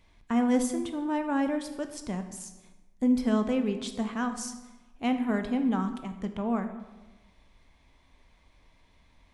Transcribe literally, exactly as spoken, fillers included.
I listened to my rider's footsteps until they reached the house and heard him knock at the door.